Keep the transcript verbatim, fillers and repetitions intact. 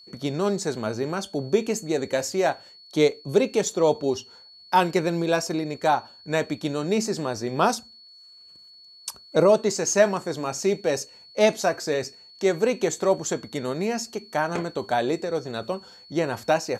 επικοινώνησες μαζί μας, που μπήκες στη διαδικασία και βρήκες τρόπους, αν και δεν μιλάς ελληνικά, να επικοινωνήσεις μαζί μας. Ρώτησες, έμαθες, μας είπες, έψαξες και βρήκες τρόπους επικοινωνίας και κάναμε το καλύτερο δυνατόν για να φτάσει